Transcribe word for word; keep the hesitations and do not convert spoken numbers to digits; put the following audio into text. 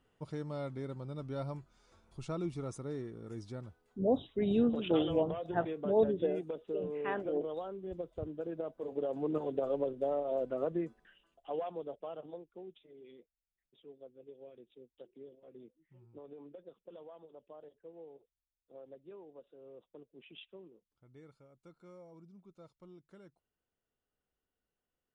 خیمه ډیره مننه بیا هم خوشاله یو چې را سره رئیس جان most reusable ones have molded بس روان دي بس اندري دا پروګرامونه او دغه بس دا دغه دي عوامو د لپاره مونږ کوو چې څو غزلي غواړي چې تکي غواړي نو موږ د خپل عوامو لپاره کوو لګیو بس خپل کوشش کوو ډیر ښه تک اوریدونکو ته خپل کله